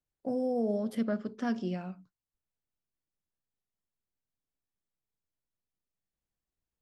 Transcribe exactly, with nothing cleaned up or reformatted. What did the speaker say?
오, 제발 부탁이야.